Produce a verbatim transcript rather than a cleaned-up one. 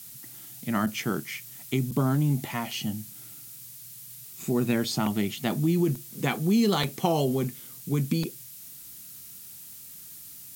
in our church, a burning passion for their salvation, that we would, that we like Paul would, would be